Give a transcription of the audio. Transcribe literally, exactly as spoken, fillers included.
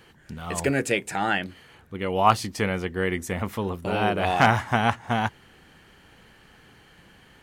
No. It's going to take time. Look at Washington as a great example of that. Oh,